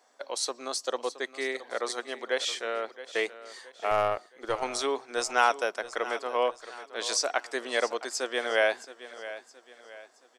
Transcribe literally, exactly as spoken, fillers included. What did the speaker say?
Osobnost robotiky rozhodně budeš ty. Kdo Honzu neznáte, tak kromě toho, že se aktivně robotice věnuje,